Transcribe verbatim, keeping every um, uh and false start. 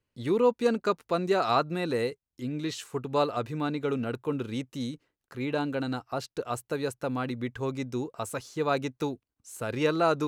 European cup ಪಂದ್ಯ ಆದ್ಮೇಲೆ English football ಅಭಿಮಾನಿಗಳು ನಡ್ಕೊಂಡ್ ರೀತಿ ಕ್ರೀಡಾಂಗಣನ ಅಷ್ಟ್ ಅಸ್ತವ್ಯಸ್ತ ಮಾಡಿ ಬಿಟ್ಹೋಗಿದ್ದು ಅಸಹ್ಯವಾಗಿತ್ತು, ಸರಿಯಲ್ಲ ಅದು.